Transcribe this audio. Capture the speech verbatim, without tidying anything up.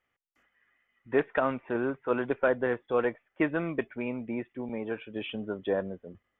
This council solidified the historic schism between these two major traditions of Jainism.